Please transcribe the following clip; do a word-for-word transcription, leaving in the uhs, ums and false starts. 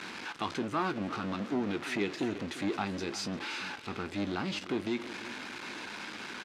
Auch den Wagen kann man ohne Pferd irgendwie einsetzen, aber wie leicht bewegt